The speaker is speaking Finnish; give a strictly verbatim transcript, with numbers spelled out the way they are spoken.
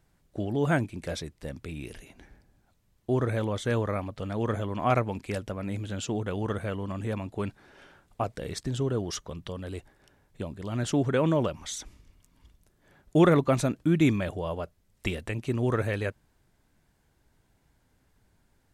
kuuluu hänkin käsitteen piiriin. Urheilua seuraamaton ja urheilun arvon kieltävän ihmisen suhde urheiluun on hieman kuin ateistin suhde uskontoon, eli jonkinlainen suhde on olemassa. Urheilukansan ydinmehua ovat tietenkin urheilijat.